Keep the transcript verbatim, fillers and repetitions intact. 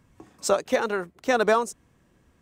So counter counterbalance.